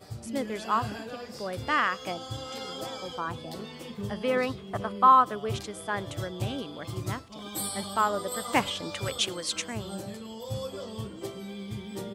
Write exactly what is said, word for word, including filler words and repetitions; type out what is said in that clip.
Smithers often kicked the boy back and did well by him, averring that the father wished his son to remain where he left him and follow the profession to which he was trained.